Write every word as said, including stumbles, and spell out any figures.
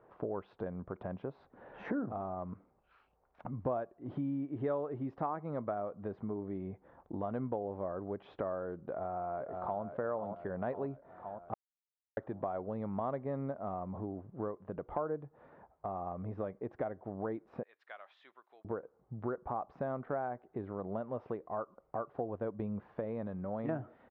forced and pretentious. Sure. Um, but he he'll he's talking about this movie London Boulevard, which starred uh, uh, Colin Farrell and Keira Knightley, uh, directed by William Monaghan, um, who wrote The Departed. Um, he's like, it's got a great, it's got a super cool Brit Britpop soundtrack, is relentlessly art artful without being fey and annoying. Yeah.